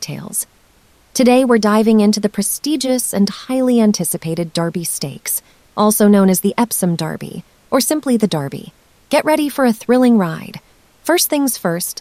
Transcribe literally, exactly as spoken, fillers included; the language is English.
Tales. Today we're diving into the prestigious and highly anticipated Derby Stakes, also known as the Epsom Derby, or simply the Derby. Get ready for a thrilling ride. First things first,